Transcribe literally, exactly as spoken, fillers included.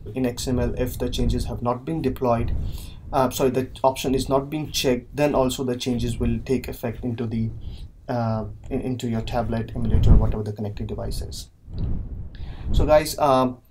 in X M L, if the changes have not been deployed, uh, sorry, the option is not being checked, then also the changes will take effect into the uh, in, into your tablet, emulator, whatever the connected device is. So guys, um,